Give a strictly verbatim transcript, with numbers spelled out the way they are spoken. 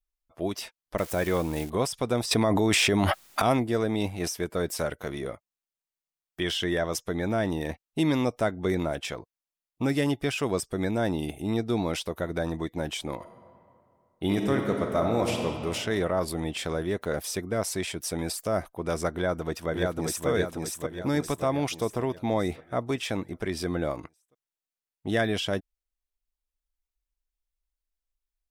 Путь, протаренный Господом Всемогущим, ангелами и Святой Церковью. Пиши я воспоминания, именно так бы и начал. Но я не пишу воспоминаний и не думаю, что когда-нибудь начну. И не только потому, что в душе и разуме человека всегда сыщутся места, куда заглядывать вовек не стоит, но и потому, что труд мой обычен и приземлен. Я лишь один.